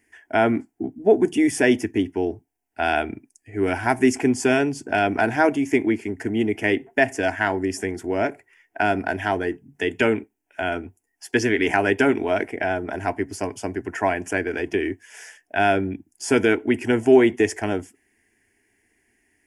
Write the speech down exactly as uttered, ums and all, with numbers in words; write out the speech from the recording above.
Um, what would you say to people um, who have these concerns, um, and how do you think we can communicate better how these things work, um, and how they they don't, um, specifically how they don't work, um, and how people some some people try and say that they do, um, so that we can avoid this kind of